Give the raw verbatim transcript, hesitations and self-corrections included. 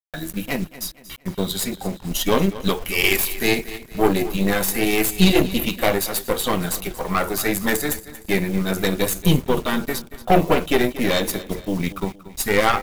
vigentes. Entonces, en conclusión, lo que este boletín hace es identificar esas personas que por más de seis meses tienen unas deudas importantes con cualquier entidad del sector público, sea